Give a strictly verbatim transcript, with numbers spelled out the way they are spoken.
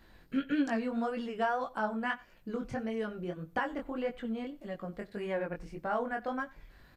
había un móvil ligado a una lucha medioambiental de Julia Chuñel, en el contexto que ella había participado en una toma.